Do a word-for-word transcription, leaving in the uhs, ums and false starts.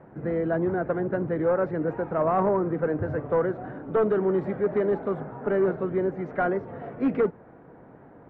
Del año inmediatamente anterior haciendo este trabajo en diferentes sectores donde el municipio tiene estos predios, estos bienes fiscales y que